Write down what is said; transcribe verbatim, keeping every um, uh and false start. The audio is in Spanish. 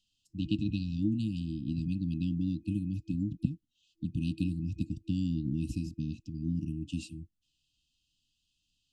de qué trata cada una y, y también comentar un poco qué es lo que más te gusta y por ahí qué es lo que más te costó, como dices, esto me aburre muchísimo.